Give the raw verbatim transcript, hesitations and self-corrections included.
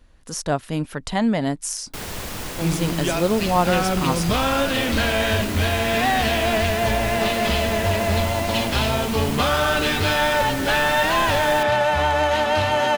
the stuffing for ten minutes, using as little water as possible. I'm a money man, man. I'm a money man, man.